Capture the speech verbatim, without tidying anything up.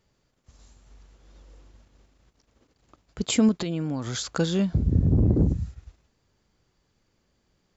почему ты не можешь скажи